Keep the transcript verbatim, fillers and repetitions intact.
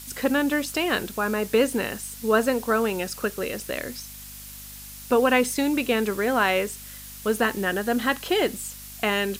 couldn't understand why my business wasn't growing as quickly as theirs. But what I soon began to realize was that none of them had kids, and